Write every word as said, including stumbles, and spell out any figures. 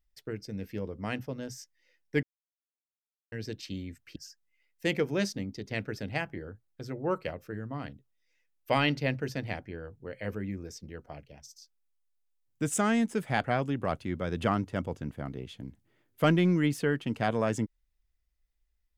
experts in the field of mindfulness, the listeners achieve peace. Think of listening to ten percent Happier as a workout for your mind. Find ten percent Happier wherever you listen to your podcasts. The Science of Happiness, proudly brought to you by the John Templeton Foundation, funding research and catalyzing